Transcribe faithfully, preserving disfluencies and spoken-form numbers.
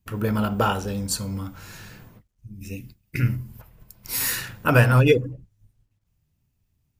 problema alla base, insomma. Quindi sì. Vabbè, no, io...